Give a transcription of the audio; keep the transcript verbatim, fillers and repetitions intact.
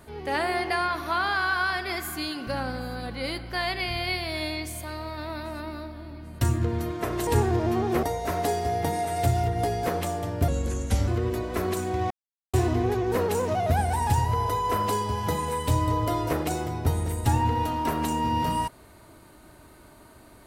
तेरा हार सिंगार करे सा